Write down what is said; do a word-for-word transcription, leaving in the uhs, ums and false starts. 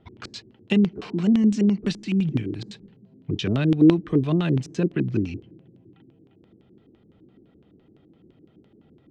and cleansing procedures, which I will provide separately.